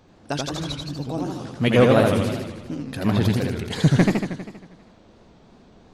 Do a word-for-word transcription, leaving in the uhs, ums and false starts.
Me quedo con la defensa, que además es diferente.